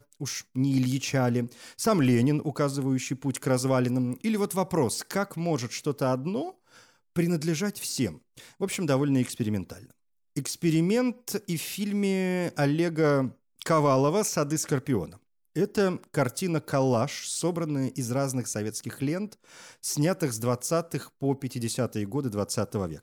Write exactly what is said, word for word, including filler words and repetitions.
уж не Ильича ли, сам Ленин, указывающий путь к развалинам, или вот вопрос, как может что-то одно принадлежать всем? В общем, довольно экспериментально. Эксперимент и в фильме Олега Ковалова «Сады Скорпиона». Это картина-коллаж, собранная из разных советских лент, снятых с двадцатых по пятидесятые годы двадцатого века.